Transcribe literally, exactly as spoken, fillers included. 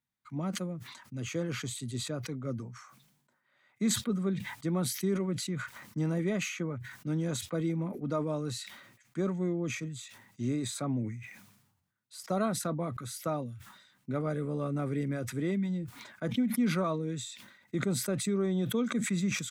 Ахматова в начале шестидесятых годов. Исподволь демонстрировать их ненавязчиво, но неоспоримо удавалось в первую очередь ей самой. «Стара собака стала», — говаривала она время от времени, отнюдь не жалуясь и констатируя не только физическую